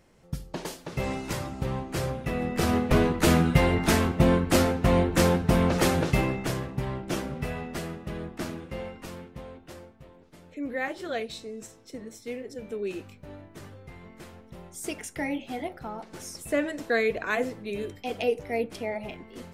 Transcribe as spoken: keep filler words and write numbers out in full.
Congratulations to the students of the week. Sixth grade Hannah Cox. Seventh grade Isaac Duke. And eighth grade Tara Hamby.